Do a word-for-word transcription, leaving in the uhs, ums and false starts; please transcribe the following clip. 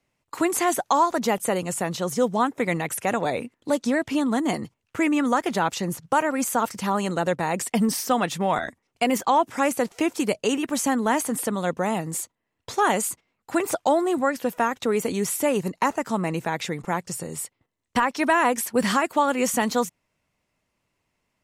Quince has all the jet-setting essentials you'll want for your next getaway, like European linen, premium luggage options, buttery soft Italian leather bags, and so much more. And is all priced at fifty to eighty percent less than similar brands. Plus, Quince only works with factories that use safe and ethical manufacturing practices. Pack your bags with high-quality essentials